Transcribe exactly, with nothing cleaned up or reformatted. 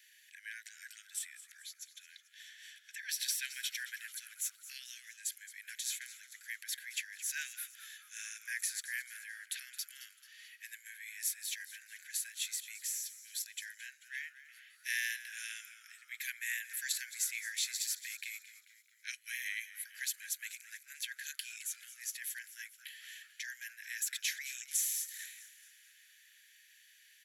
I mean, I'd, I'd love to see this in person sometime. But there is just so much German influence all over this movie, not just from like the Krampus creature itself. Uh, Max's grandmother, or Tom's mom, in the movie is, is German. Like Chris said, she speaks mostly German, right? And um, we come in, the first time we see her, she's just making a way for Christmas, making like Linzer cookies and all these different like German-esque treats.